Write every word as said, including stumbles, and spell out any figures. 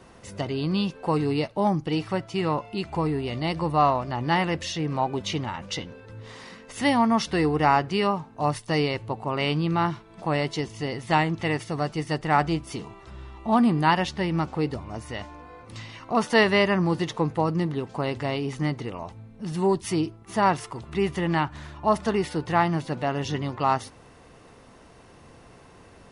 starini koju je on prihvatio i koju je negovao na najlepši mogući način. Sve ono što je uradio ostaje pokolenjima koja će se zainteresovati za tradiciju, onim naraštajima koji dolaze. Ostaje veran muzičkom podneblju koje ga je iznedrilo. Zvuci carskog Prizrena ostali su trajno zabeleženi u glasu.